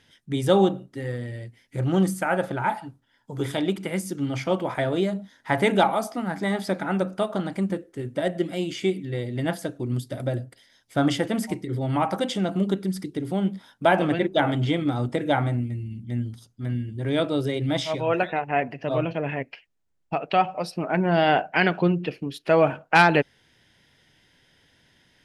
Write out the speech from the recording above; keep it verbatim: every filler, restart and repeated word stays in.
بيزود آه، هرمون السعادة في العقل، وبيخليك تحس بالنشاط وحيوية. هترجع أصلا هتلاقي نفسك عندك طاقة إنك أنت ت- تقدم أي شيء ل- لنفسك ولمستقبلك. فمش هتمسك التليفون. ما أعتقدش إنك ممكن تمسك التليفون بعد ما طب ترجع انت، من جيم، أو ترجع من من من من رياضة زي طب المشي أو اقول لك كده. على حاجه طب اقول اه. لك على حاجه تعرف اصلا انا انا كنت في مستوى اعلى